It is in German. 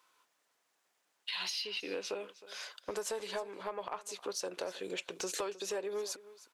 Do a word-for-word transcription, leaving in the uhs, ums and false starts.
Ja, ist viel, viel besser. Und tatsächlich haben, haben auch achtzig Prozent dafür gestimmt. Das ist, glaube ich, bisher die höchste